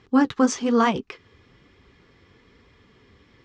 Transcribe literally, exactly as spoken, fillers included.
What was he like?